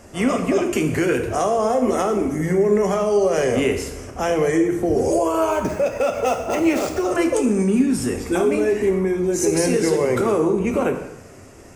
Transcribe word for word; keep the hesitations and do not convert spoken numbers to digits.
You, you're looking good. Oh, I'm, I'm, you want to know how old I am? Yes. I am eighty-four. What? And you're still making music. Still I mean, making music six and enjoying years ago, you got to